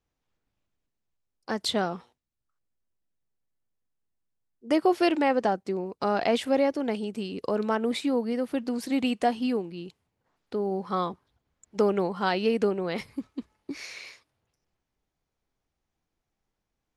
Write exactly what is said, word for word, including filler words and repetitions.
अच्छा, देखो फिर मैं बताती हूँ, अ, ऐश्वर्या तो नहीं थी और मानुषी होगी तो फिर दूसरी रीता ही होंगी। तो हाँ, दोनों, हाँ यही दोनों हैं।